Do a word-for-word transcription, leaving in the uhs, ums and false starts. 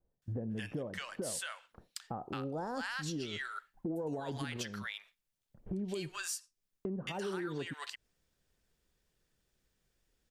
than the than good. good. So, uh, uh, last, last year, year for Elijah, Elijah Green, Green, he was, he was entirely, entirely rookie.